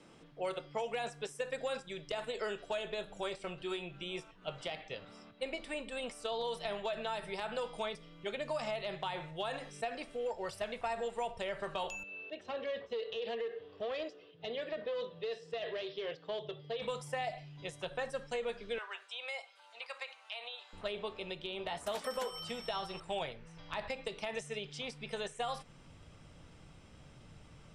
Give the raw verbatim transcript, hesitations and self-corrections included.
or the program-specific ones, you definitely earn quite a bit of coins from doing these objectives. In between doing solos and whatnot, if you have no coins, you're gonna go ahead and buy one seventy-four or seventy-five overall player for about six hundred to eight hundred coins, and you're gonna build this set right here. It's called the playbook set. It's defensive playbook. You're gonna redeem it, and you can pick any playbook in the game that sells for about two thousand coins. I picked the Kansas City Chiefs because it sells